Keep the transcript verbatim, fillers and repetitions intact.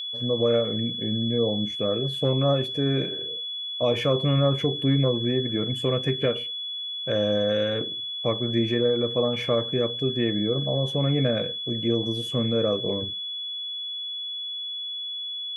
Aslında bayağı ün- ünlü olmuşlardı. Sonra işte Ayşe Hatun Önal çok duymadı diye biliyorum. Sonra tekrar eee, farklı D J'lerle falan şarkı yaptı diye biliyorum. Ama sonra yine yıldızı söndü herhalde onun.